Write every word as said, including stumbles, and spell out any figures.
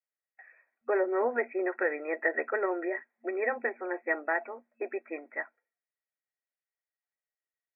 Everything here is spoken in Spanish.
Con los nuevos vecinos provenientes de Colombia, vinieron personas de Ambato y Pichincha.